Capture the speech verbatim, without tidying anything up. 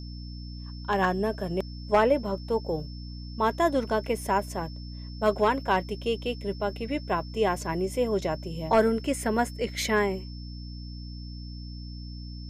आराधना करने वाले भक्तों को माता दुर्गा के साथ साथ भगवान कार्तिकेय की कृपा की भी प्राप्ति आसानी से हो जाती है और उनकी समस्त इच्छाएं